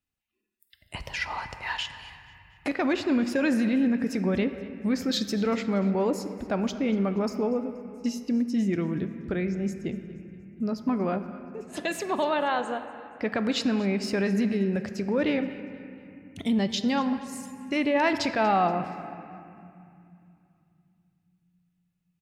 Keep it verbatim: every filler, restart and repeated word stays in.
Это шоу «Отвяжные». Как обычно, мы все разделили на категории. Вы слышите дрожь в моем голосе, потому что я не могла слово «систематизировали» произнести. Но смогла. С восьмого раза. Как обычно, мы все разделили на категории. И начнем с сериальчиков.